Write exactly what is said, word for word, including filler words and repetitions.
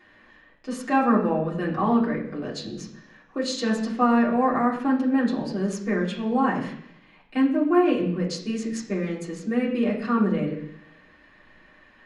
discoverable within all great religions, which justify or are fundamental to the spiritual life, and the way in which these experiences may be accommodated